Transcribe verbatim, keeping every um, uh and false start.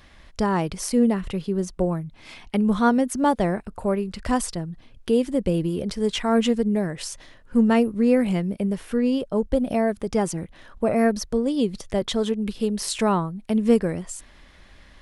died soon after he was born, and Muhammad's mother, according to custom, gave the baby into the charge of a nurse who might rear him in the free, open air of the desert, where Arabs believed that children became strong and vigorous.